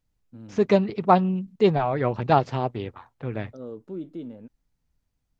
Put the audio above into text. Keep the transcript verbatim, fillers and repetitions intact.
嗯，是跟一般电脑有很大的差别吧，对不对？呃，不一定呢。